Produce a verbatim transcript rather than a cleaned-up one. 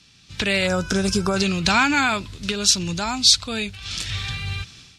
Pre otprilike godinu dana bila sam u Danskoj.